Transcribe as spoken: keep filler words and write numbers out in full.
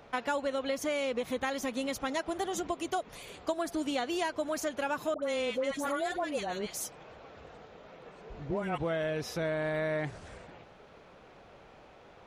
A K W S Vegetales aquí en España. Cuéntanos un poquito cómo es tu día a día, cómo es el trabajo de, de desarrollar variedades. Bueno, pues... Eh...